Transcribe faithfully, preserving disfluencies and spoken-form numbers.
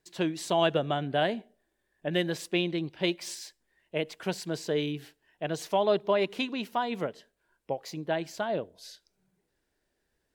to Cyber Monday, and then the spending peaks at Christmas Eve, and is followed by a Kiwi favourite, Boxing Day sales.